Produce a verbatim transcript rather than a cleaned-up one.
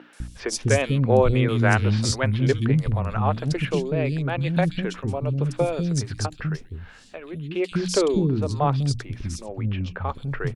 Since then, poor Niels Andersen went limping upon an artificial leg manufactured from one of the firs of his country, and which he extolled as a masterpiece of Norwegian carpentry.